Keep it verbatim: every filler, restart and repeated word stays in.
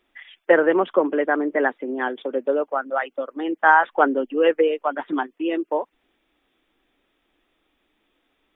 perdemos completamente la señal, sobre todo cuando hay tormentas, cuando llueve, cuando hace mal tiempo.